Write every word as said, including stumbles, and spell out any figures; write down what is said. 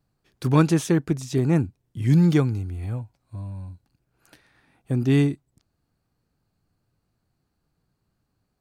두 번째 셀프 디제이는 윤경님이에요. 어, 현디